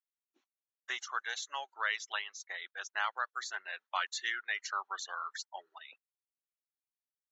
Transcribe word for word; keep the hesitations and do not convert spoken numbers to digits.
The traditional grazed landscape is now represented by two nature reserves only.